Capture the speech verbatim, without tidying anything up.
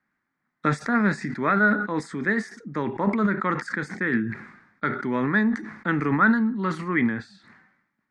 Estava situada al sud-est del poble de Cortscastell; actualment en romanen les ruïnes.